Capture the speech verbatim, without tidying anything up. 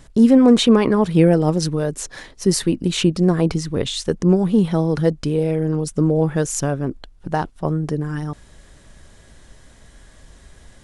even when she might not hear a lover's words, so sweetly she denied his wish, that the more he held her dear, and was the more her servant for that fond denial.